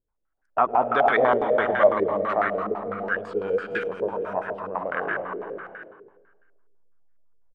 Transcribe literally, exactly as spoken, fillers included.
I, I definitely have to think about maybe trying to look more into different for-profits around my area.